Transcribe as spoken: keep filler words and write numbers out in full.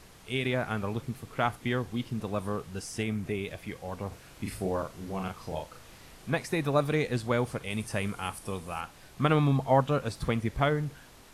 area and are looking for craft beer, we can deliver the same day if you order before one o'clock. Next day delivery is well for any time after that. Minimum order is twenty pounds.